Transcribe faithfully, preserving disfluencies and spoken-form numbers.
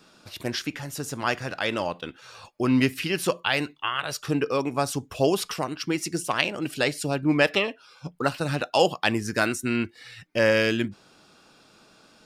Ich Mensch, wie kannst du das Mike halt einordnen? Und mir fiel so ein, ah, das könnte irgendwas so Post-Crunch-mäßiges sein und vielleicht so halt nur Metal. Und dachte dann halt auch an diese ganzen äh, Limp